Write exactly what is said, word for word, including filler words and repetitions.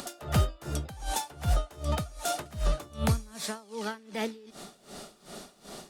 Mana жалған дәлел